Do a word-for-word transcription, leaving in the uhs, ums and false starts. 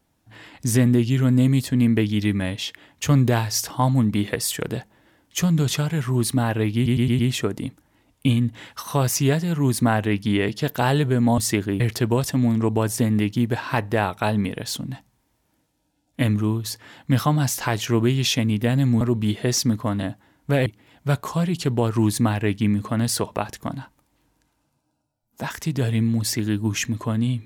زندگی رو نمیتونیم بگیریمش چون دست هامون بی‌حس شده، چون دچار روزمرگی شدیم. این خاصیت روزمرگیه که قلب موسیقی ارتباطمون رو با زندگی به حداقل میرسونه. امروز میخوام از تجربه شنیدن ما رو بی‌حس میکنه و و کاری که با روزمرگی میکنه صحبت کنم. وقتی داریم موسیقی گوش میکنیم